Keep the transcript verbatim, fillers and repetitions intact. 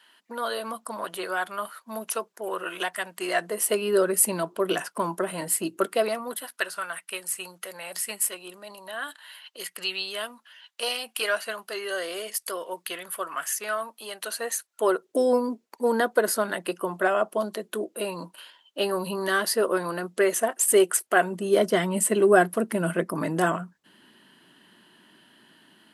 No debemos como llevarnos mucho por la cantidad de seguidores, sino por las compras en sí, porque había muchas personas que sin tener, sin seguirme ni nada, escribían, eh, quiero hacer un pedido de esto o quiero información, y entonces por un, una persona que compraba, ponte tú, en, en un gimnasio o en una empresa, se expandía ya en ese lugar porque nos recomendaban.